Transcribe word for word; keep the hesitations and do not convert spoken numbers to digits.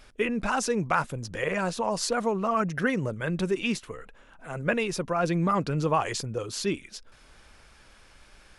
In passing Baffin's Bay, I saw several large Greenlandmen to the eastward, and many surprising mountains of ice in those seas.